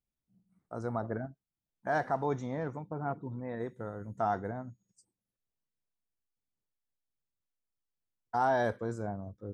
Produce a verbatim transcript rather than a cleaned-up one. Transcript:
Fazer uma grana. É, acabou o dinheiro, vamos fazer uma turnê aí pra juntar a grana. Ah, é, pois é, não.